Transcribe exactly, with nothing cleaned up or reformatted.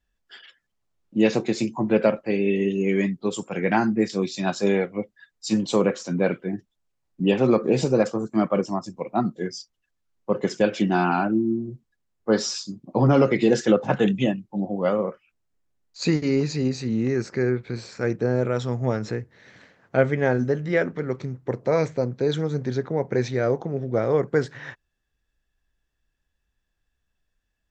Y eso que sin completarte eventos súper grandes o sin hacer, sin sobreextenderte. Y eso es lo, eso es de las cosas que me parecen más importantes, porque es que al final, pues uno lo que quiere es que lo traten bien como jugador. Sí, sí, sí, es que pues ahí tenés razón, Juanse. Al final del día, pues lo que importa bastante es uno sentirse como apreciado como jugador. Pues